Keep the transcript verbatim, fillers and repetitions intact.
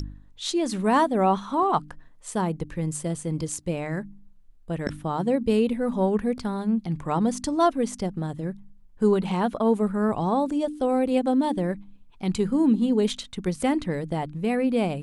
"She is rather a hawk," sighed the princess in despair. But her father bade her hold her tongue and promised to love her stepmother, who would have over her all the authority of a mother, and to whom he wished to present her that very day.